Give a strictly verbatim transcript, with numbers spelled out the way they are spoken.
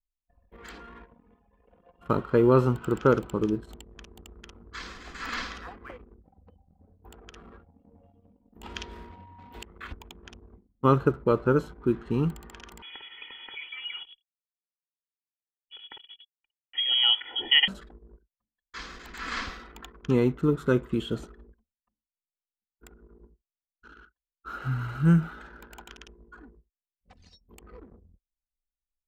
Fuck, I wasn't prepared for this. Small headquarters, quickly. Yeah, it looks like fishes.